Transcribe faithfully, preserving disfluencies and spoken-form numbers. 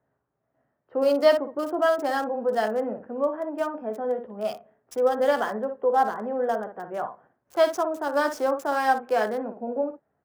조인재 북부소방재난본부장은 근무 환경 개선을 통해 직원들의 만족도가 많이 올라갔다며 새 청사가 지역사회와 함께하는 공공